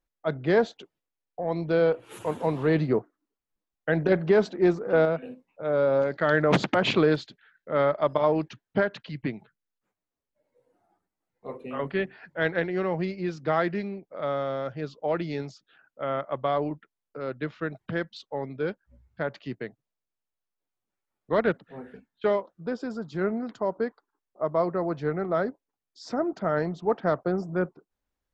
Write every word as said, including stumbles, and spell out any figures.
a guest on the on, on radio, and that guest is a, a kind of specialist uh, about pet keeping. Okay. Okay. And and you know, he is guiding uh, his audience uh, about uh, different tips on the pet keeping. Got it? Okay. So this is a general topic about our journal life. Sometimes what happens that